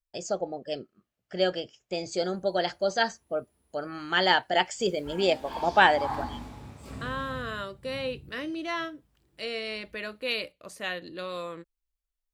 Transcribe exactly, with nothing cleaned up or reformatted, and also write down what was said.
eso como que creo que tensionó un poco las cosas por, por mala praxis de mis viejos, como padres, ponen. Ah, ok. Ay, mira, eh, pero qué, o sea, lo...